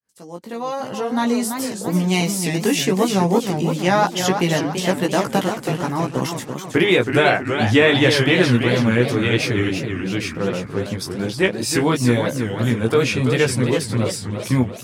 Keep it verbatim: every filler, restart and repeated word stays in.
Лотарева, журналист. У меня есть ведущий, его зовут Илья Шепелин, шеф-редактор телеканала «Дождь». Привет, да, я Илья Шепелин, и помимо этого я еще и ведущий программы «По Киевскому дождю». Сегодня, блин, это очень интересный гость у нас, к нему